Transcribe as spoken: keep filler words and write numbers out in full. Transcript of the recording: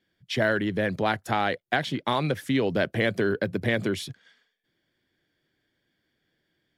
charity event, black tie, actually on the field at Panther at the Panthers